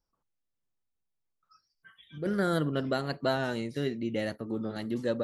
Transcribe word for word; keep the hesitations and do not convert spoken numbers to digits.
Bener, bener banget bang. Itu di daerah pegunungan juga